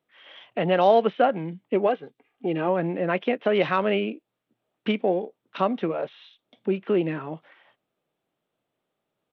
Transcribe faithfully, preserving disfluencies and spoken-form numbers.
And then all of a sudden it wasn't, you know, and, and I can't tell you how many people come to us weekly now